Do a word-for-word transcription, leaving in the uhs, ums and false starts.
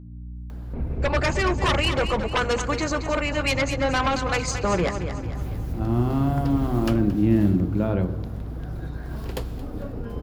Como que hace un corrido, como cuando escuchas un corrido viene siendo nada más una historia. Ah, ahora entiendo, claro.